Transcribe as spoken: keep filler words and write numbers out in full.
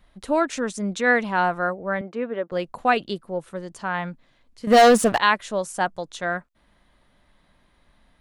The tortures endured, however, were indubitably quite equal for the time to those of actual sepulture.